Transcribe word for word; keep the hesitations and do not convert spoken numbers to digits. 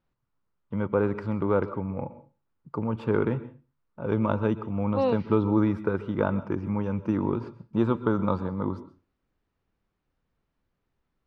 y me parece que es un lugar como, como chévere. Además hay como unos Uf, templos budistas gigantes y muy antiguos y eso pues no sé, me gusta.